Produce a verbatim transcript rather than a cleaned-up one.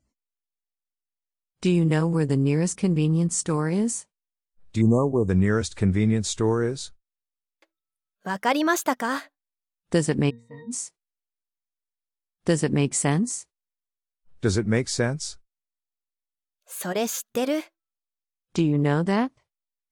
Do you know where the nearest convenience store is? Do you know where the nearest convenience store is? わかりましたか? Does it make sense? Does it make sense? Does it make sense? それ知ってる? Do you know that?